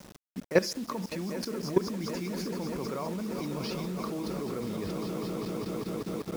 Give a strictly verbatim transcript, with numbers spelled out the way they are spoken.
Die ersten Computer wurden mit Hilfe von Programmen in Maschinencode programmiert.